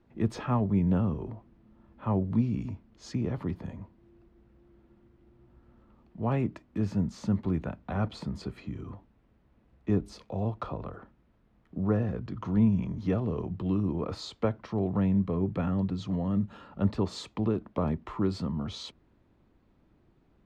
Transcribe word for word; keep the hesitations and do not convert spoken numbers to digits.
It's how we know, how we see everything. White isn't simply the absence of hue. It's all color. Red, green, yellow, blue, a spectral rainbow bound as one until split by prism or sp-